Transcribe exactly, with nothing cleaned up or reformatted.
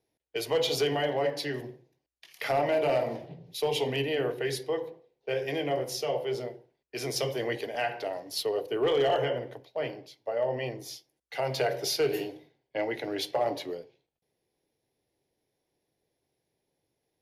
As much as they might like to comment on social media or Facebook, that in and of itself isn't isn't something we can act on. So if they really are having a complaint, by all means, contact the city and we can respond to it.